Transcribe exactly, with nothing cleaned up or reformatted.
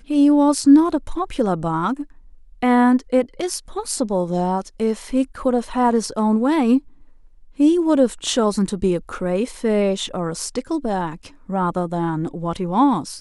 He was not a popular bug, and it is possible that if he could have had his own way, he would have chosen to be a crayfish or a stickleback rather than what he was.